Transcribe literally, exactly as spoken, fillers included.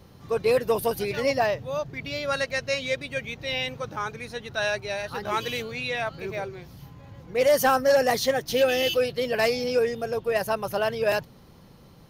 तो डेढ़ दो सौ सीट नहीं लाए। वो पीटीआई वाले कहते हैं ये भी जो जीते हैं इनको धांधली से जिताया गया है। ऐसे धांधली हुई है आपके ख्याल में? मेरे सामने तो इलेक्शन अच्छे हुए हैं, कोई इतनी लड़ाई नहीं हुई, मतलब कोई ऐसा मसला नहीं हुआ।